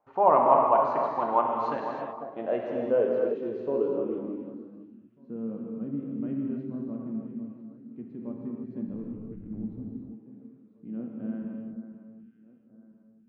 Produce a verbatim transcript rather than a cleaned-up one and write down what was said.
Far I'm up like six point one percent in eighteen days, which is solid. I mean, so maybe maybe this month I can get to about ten percent. That would be freaking awesome, you know. And